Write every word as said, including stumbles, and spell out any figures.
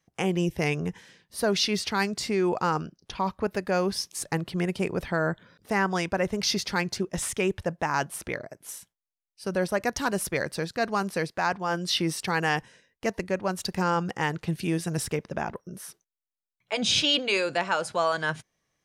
anything. So she's trying to um, talk with the ghosts and communicate with her family, but I think she's trying to escape the bad spirits. So there's like a ton of spirits. There's good ones, there's bad ones. She's trying to get the good ones to come and confuse and escape the bad ones. And she knew the house well enough